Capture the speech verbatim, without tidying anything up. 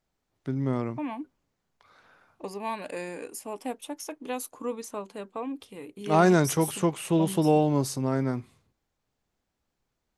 Bilmiyorum. Tamam. O zaman e, salata yapacaksak biraz kuru bir salata yapalım ki Aynen, yemeğimiz çok su çok sulu sulu olmasın. olmasın, aynen.